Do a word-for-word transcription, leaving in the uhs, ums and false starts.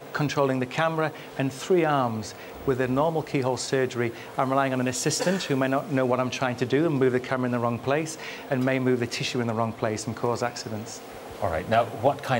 controlling the camera, and three arms. With a normal keyhole surgery, I'm relying on an assistant who may not know what I'm trying to do and move the camera in the wrong place and may move the tissue in the wrong place and cause accidents. All right, now what kind